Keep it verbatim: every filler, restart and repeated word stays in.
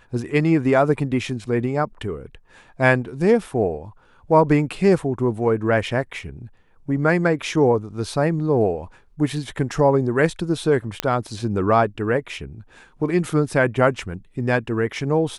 as any of the other conditions leading up to it, and therefore, while being careful to avoid rash action, we may make sure that the same law, which is controlling the rest of the circumstances in the right direction, will influence our judgment in that direction also.